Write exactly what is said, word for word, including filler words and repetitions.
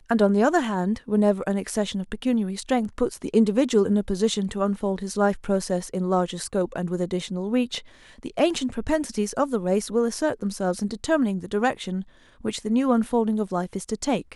And on the other hand, whenever an accession of pecuniary strength puts the individual in a position to unfold his life process in larger scope and with additional reach, the ancient propensities of the race will assert themselves in determining the direction which the new unfolding of life is to take.